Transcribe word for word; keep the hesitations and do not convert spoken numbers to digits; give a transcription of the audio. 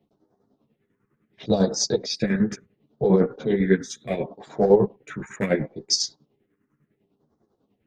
Flights extend over periods of four to five weeks.